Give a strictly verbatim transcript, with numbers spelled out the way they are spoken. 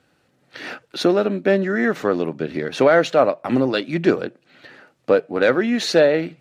So let them bend your ear for a little bit here. So Aristotle, I'm going to let you do it, but whatever you say,